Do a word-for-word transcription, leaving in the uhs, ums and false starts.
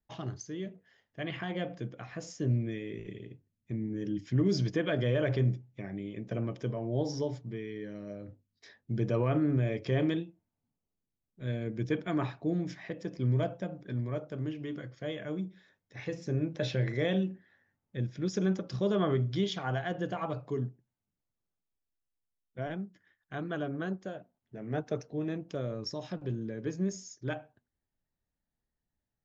راحة نفسية. تاني حاجة بتبقى حاسس ان ان الفلوس بتبقى جاية لك انت. يعني انت لما بتبقى موظف ب... بدوام كامل، آه، بتبقى محكوم في حتة المرتب. المرتب مش بيبقى كفاية قوي. تحس ان انت شغال، الفلوس اللي انت بتاخدها ما بتجيش على قد تعبك كله. فاهم؟ اما لما انت لما انت تكون انت صاحب البيزنس، لا،